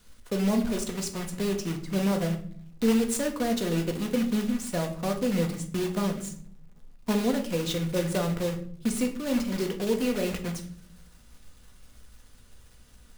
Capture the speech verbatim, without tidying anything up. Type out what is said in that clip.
from one post of responsibility to another, doing it so gradually that even he himself hardly noticed the advance. On one occasion, for example, he superintended all the arrangements